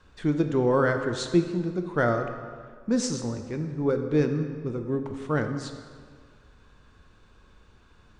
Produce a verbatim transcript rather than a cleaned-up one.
Through the door, after speaking to the crowd, Missus Lincoln, who had been with a group of friends,